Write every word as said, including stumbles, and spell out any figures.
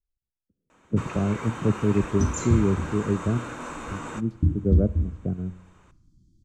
The sky is portrayed through curious through a dense and sleek through the retina scanner.